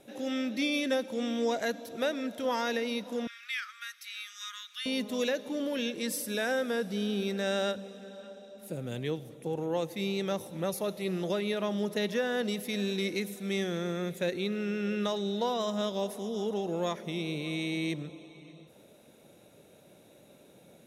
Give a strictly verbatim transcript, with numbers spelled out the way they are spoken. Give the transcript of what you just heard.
لكم دينكم وأتممت عليكم نعمتي ورضيت لكم الإسلام دينا فمن اضطر في مخمصة غير متجانف لإثم فإن الله غفور رحيم.